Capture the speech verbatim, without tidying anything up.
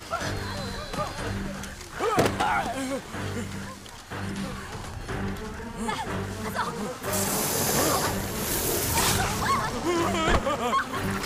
走。